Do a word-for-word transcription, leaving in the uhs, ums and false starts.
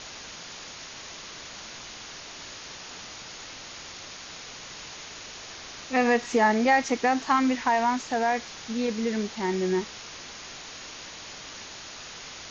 Evet, yani gerçekten tam bir hayvansever diyebilirim kendime.